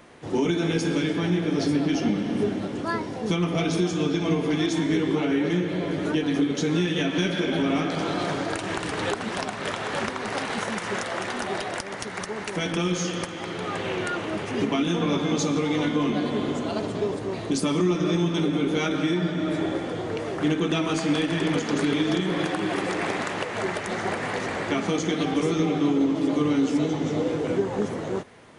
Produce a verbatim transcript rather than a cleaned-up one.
Μπορείτε να είστε περήφανοι και θα συνεχίσουμε. Θέλω να ευχαριστήσω τον Δήμαρχο Φελίσσης, τον κύριο Κουραϊμή, για τη φιλοξενία για δεύτερη φορά. Φέτος, του Πανελλήνιου Πρωταθλήματος Ανδρών Γυναικών. Η Σταυρούλα τη Δήμου, την Περιφερειάρχη, είναι κοντά μας συνέχεια και μας υποστηρίζει, καθώς και τον πρόεδρο του, του οργανισμού.